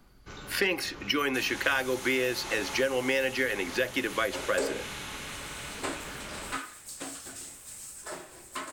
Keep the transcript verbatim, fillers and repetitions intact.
Finks joined the Chicago Bears as general manager and executive vice president.